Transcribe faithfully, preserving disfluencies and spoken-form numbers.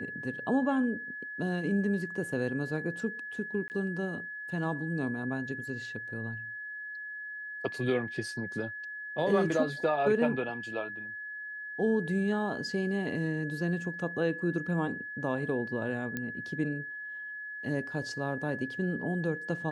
Ama ben e, indie müzik de severim. Özellikle Türk Türk gruplarını da fena bulmuyorum yani bence güzel iş yapıyorlar. Katılıyorum kesinlikle. Ama ben E, birazcık çok daha erken böyle dönemcilerdenim. o dünya şeyine e, düzene çok tatlı ayak uydurup hemen dahil oldular yani iki bin e, kaçlardaydı? iki bin on dörtte falan